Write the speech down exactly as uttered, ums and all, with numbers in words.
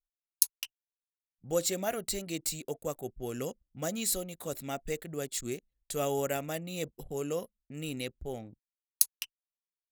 Boche marotenge ti okwako polo, manyiso ni koth mapek dwa chwe, to aora manie holo ni ne pong'.